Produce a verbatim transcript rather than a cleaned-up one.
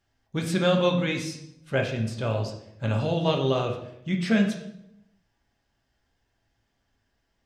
With some elbow grease, fresh installs, and a whole lot of love, you trans...